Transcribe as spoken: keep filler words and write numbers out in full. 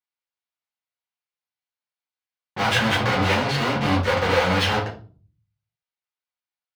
No suena súper bien, sí, y te acelera muy suave.